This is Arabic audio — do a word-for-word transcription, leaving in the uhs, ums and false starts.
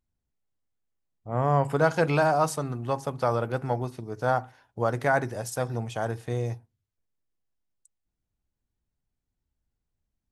اه، وفي الاخر لقى اصلا الدفتر بتاع درجات موجود في البتاع، وبعد كده قعد يتأسف له مش عارف ايه.